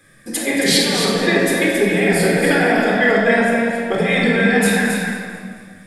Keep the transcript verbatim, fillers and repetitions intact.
Take the shit, take the dance, get out of the real dance, but they ain't doing that.